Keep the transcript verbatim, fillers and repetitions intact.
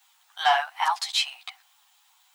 Low altitude.